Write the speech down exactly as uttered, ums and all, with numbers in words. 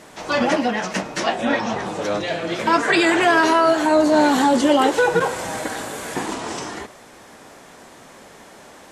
So I'm gonna go now. What? Yeah. Uh, pretty good. Uh, how, how's, uh, how's your life?